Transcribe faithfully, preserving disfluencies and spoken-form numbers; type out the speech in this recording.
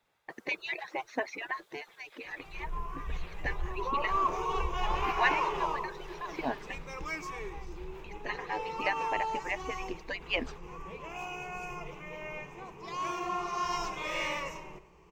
Tenía la sensación antes de que alguien me estaba vigilando. Igual es una buena sensación. Está vigilando para asegurarse de que estoy bien.